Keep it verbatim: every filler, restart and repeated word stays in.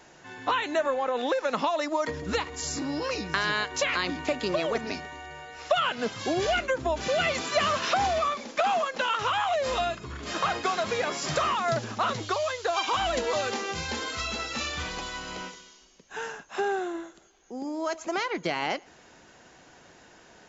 I never want to live in Hollywood. That's sleazy. Uh, I'm taking you with me. Fun! Wonderful place! Yahoo! I'm going to Hollywood! I'm going to be a star! I'm going to Hollywood! What's the matter, Dad?